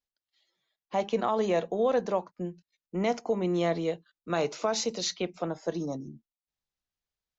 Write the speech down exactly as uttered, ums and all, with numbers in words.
Hy kin allegear oare drokten net kombinearje mei it foarsitterskip fan 'e feriening.